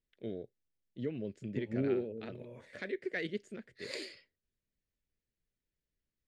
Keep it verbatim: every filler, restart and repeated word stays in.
もうよんもん積んでるから、あの、火力がえげつなくて。